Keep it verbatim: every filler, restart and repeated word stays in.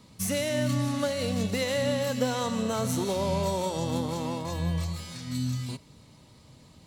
Всем моим бедам назло